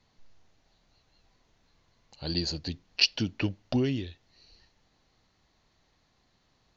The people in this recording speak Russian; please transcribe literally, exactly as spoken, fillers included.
алиса ты что тупая